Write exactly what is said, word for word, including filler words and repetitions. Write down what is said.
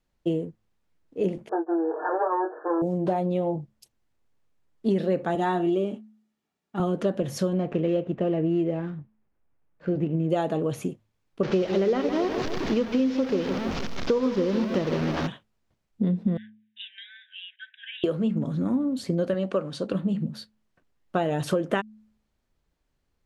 eh, el que haga un daño irreparable a otra persona que le haya quitado la vida, su dignidad, algo así. Porque a la larga yo pienso que todos debemos perdonar, Ujú. ellos mismos, ¿no? Sino también por nosotros mismos, para soltar